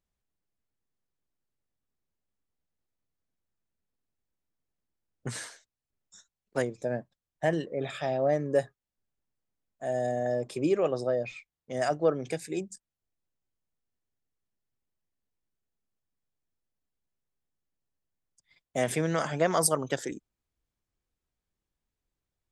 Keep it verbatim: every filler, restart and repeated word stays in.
طيب تمام. هل الحيوان ده آه كبير ولا صغير؟ يعني أكبر من كف الإيد؟ يعني في منه أحجام أصغر من كف الإيد؟